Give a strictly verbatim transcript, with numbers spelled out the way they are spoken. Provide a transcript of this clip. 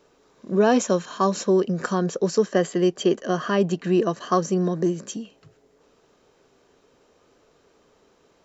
rise of household incomes also facilitates a high degree of housing mobility